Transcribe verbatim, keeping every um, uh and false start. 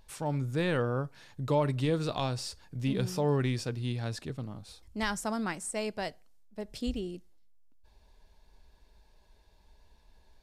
From there, God gives us the mm-hmm. authorities that he has given us. Now, someone might say, but, but Petey,